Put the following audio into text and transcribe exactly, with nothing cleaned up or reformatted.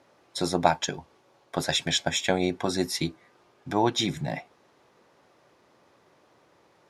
Co zobaczył, poza śmiesznością jej pozycji, było dziwne.